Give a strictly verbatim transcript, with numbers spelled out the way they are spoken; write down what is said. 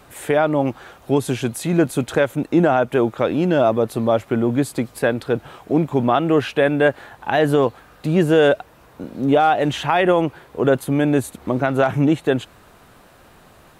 Entfernung russische Ziele zu treffen innerhalb der Ukraine, aber zum Beispiel Logistikzentren und Kommandostände. Also diese ja, Entscheidung oder zumindest, man kann sagen, nicht Entscheidung,